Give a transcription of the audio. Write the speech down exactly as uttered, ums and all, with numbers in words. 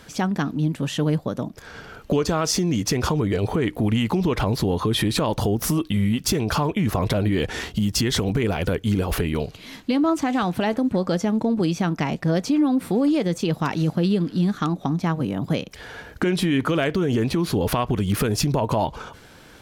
香港民主示威活动。国家心理健康委员会鼓励工作场所和学校投资于健康预防战略，以节省未来的医疗费用。联邦财长弗莱登伯格将公布一项改革金融服务业的计划，以回应银行皇家委员会。根据格莱顿研究所发布的一份新报告，